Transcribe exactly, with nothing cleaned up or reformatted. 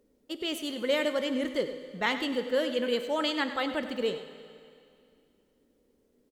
கைபேசியில் விளையாடுவதை நிறுத்து. பேங்கிங்குக்கு என்னுடைய போனை நான் பயன்படுத்துகிறேன்.